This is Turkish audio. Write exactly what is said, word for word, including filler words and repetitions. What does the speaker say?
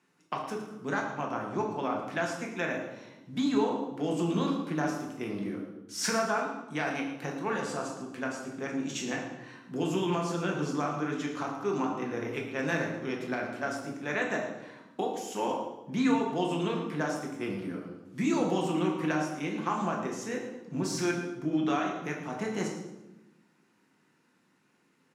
atık bırakmadan yok olan plastiklere biyo bozulur plastik deniliyor. Sıradan yani petrol esaslı plastiklerin içine bozulmasını hızlandırıcı katkı maddeleri eklenerek üretilen plastiklere de okso biyo bozulur plastik deniliyor. Biyo bozulur plastiğin ham maddesi mısır, buğday ve patates